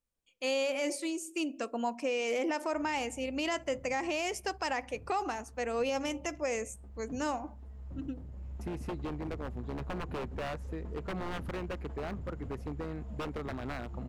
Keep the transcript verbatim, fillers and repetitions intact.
Eh, es su instinto, como que es la forma de decir, mira, te traje esto para que comas, pero obviamente pues, pues no. Sí, sí, yo entiendo cómo funciona. Es como que te hace, es como una ofrenda que te dan porque te sienten dentro de la manada, como